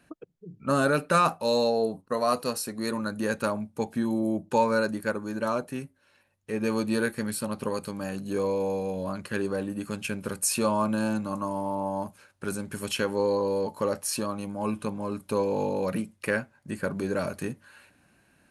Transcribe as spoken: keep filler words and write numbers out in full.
No, in realtà ho provato a seguire una dieta un po' più povera di carboidrati e devo dire che mi sono trovato meglio anche a livelli di concentrazione. Non ho, per esempio, facevo colazioni molto molto ricche di carboidrati